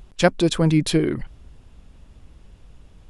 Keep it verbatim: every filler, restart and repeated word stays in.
Chapter twenty-two.